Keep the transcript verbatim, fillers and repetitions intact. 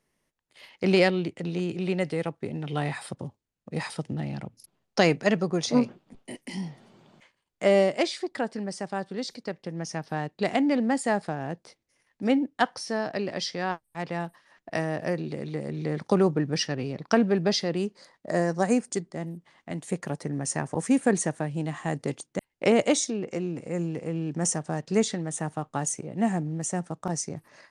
اللي ال اللي اللي ندعي ربي إن الله يحفظه ويحفظنا يا رب. طيب أنا باقول شيء إمم. آآ إيش فكرة المسافات وليش كتبت المسافات؟ لأن المسافات من أقسى الأشياء على آآ ال ال ال القلوب البشرية، القلب البشري آآ ضعيف جدًا عند فكرة المسافة، وفي فلسفة هنا حادة جدًا. آآ إيش ال ال ال المسافات؟ ليش المسافة قاسية؟ نعم المسافة قاسية.